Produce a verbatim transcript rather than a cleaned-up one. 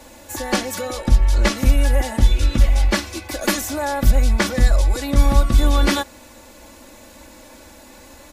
Say go, believe it, because this love ain't real. What do you want to do?